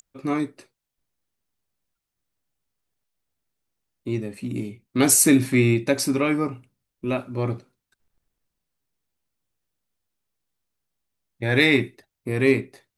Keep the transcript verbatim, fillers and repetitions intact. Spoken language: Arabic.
نايت. ايه ده، في ايه؟ مثل في تاكسي درايفر؟ لا برضه. يا ريت يا ريت.